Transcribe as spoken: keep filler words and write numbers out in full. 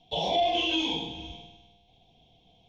All the new